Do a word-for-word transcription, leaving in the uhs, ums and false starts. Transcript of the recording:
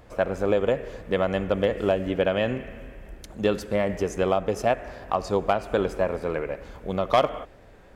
les Terres de l'Ebre demanem també l'alliberament dels peatges de l'A P set al seu pas per les Terres de l'Ebre. Un acord